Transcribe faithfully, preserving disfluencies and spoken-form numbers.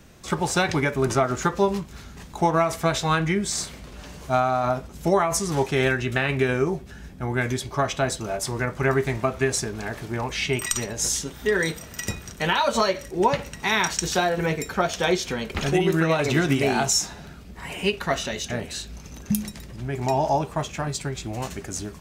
Triple sec, we got the Luxardo Triplum, quarter ounce fresh lime juice, uh, four ounces of OK Energy Mango, and we're going to do some crushed ice with that. So we're going to put everything but this in there because we don't shake this. That's the theory. And I was like, what ass decided to make a crushed ice drink? And then you realized you're the me. ass. I hate crushed ice drinks. Hey, you make them all, all the crushed ice drinks you want because they're